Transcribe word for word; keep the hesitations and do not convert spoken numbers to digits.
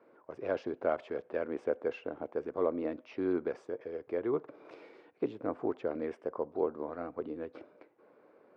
Az első távcsövet természetesen, hát ez valamilyen csőbe került. Kicsit olyan furcsán néztek a boltban rám, hogy én egy